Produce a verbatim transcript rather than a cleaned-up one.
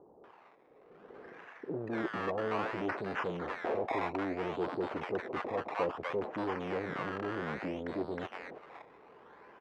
In the Lion tradition from Walter Lee, one of the places Dexter talks about the first year and men being given